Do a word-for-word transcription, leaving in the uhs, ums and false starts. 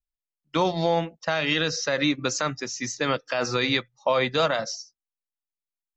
دوم، تغییر سریع به سمت سیستم غذایی پایدار است.